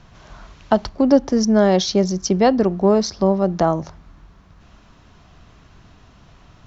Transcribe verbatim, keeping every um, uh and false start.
Откуда ты знаешь, я за тебя другое слово дал?